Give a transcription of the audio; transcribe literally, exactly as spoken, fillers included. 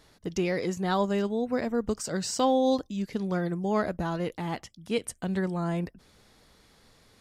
The Dare is now available wherever books are sold. You can learn more about it at get underlined.